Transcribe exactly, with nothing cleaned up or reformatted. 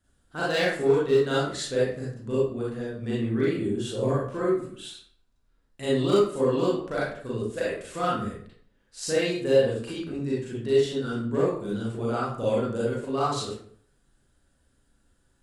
I therefore did not expect that the book would have many readers or approvers, and looked for little practical effect from it, save that of keeping the tradition unbroken of what I thought a better philosophy.